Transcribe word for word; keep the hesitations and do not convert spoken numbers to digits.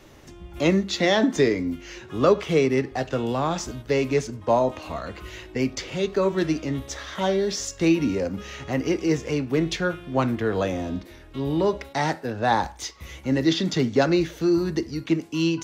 Enchanting. Located at the Las Vegas ballpark, they take over the entire stadium, and it is a winter wonderland. Look at that. In addition to yummy food that you can eat,